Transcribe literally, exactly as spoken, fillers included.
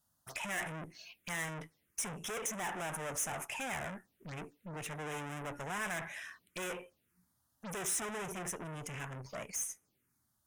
care, and, and to get to that level of self-care, right, whichever way you move up the ladder, it, there's so many things that we need to have in place.